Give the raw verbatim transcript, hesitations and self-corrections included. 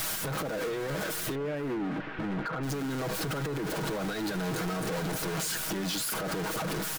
だから エーアイ に完全に乗っ取られることはないんじゃないかなとは思ってます。芸術家とかと